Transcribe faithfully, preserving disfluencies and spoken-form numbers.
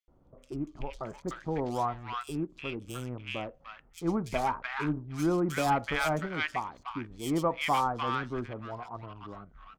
eight to- or six total runs, eight for the game, but it was bad. It was really bad. For, I think it was five. Excuse me. They gave up five. I think the Brewers had one unearned run.